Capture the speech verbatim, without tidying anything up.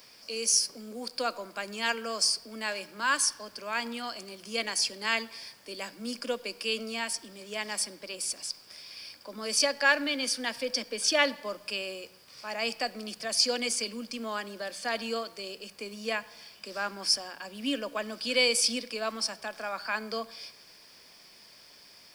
Es un gusto acompañarlos una vez más, otro año, en el Día Nacional de las Micro, Pequeñas y Medianas Empresas. Como decía Carmen, es una fecha especial porque para esta administración es el último aniversario de este día que vamos a, a vivir, lo cual no quiere decir que vamos a estar trabajando